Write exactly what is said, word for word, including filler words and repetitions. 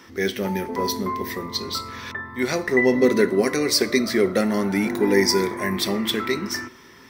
based on your personal preferences. You have to remember that whatever settings you have done on the equalizer and sound settings,